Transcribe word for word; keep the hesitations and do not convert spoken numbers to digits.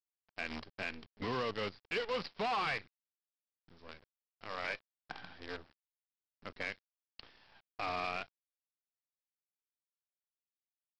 And and Muro goes, "It was fine." He's like, "All right, you're okay." Uh,